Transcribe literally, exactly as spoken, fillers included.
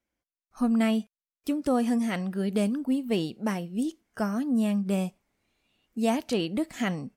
Hôm nay, chúng tôi hân hạnh gửi đến quý vị bài viết có nhan đề Giá trị đức hạnh